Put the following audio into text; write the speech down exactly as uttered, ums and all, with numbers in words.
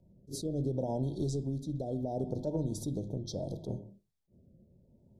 Selezione dei brani eseguiti dai vari protagonisti del concerto.